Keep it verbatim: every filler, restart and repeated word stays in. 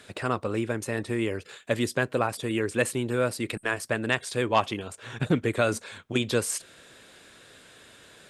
I cannot believe I'm saying two years. If you spent the last two years listening to us, you can now spend the next two watching us because we just